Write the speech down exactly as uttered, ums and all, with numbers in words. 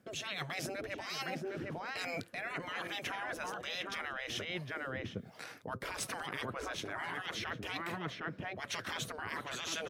I'm showing you raising new people in. Raising new people in. In internet marketing terms as lead generation. Lead generation. Or customer acquisition. Remember on Shark Tank? Remember on Shark Tank? What's your customer acquisition